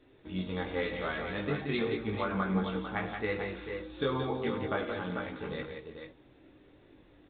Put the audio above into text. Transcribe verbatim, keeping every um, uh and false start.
using a hairdryer. Now this video has been one of my most requested, so it was about time I did it.